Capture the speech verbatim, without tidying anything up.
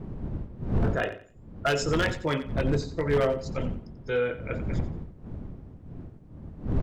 Okay, uh, so the next point, and this is probably where I'll spend the uh,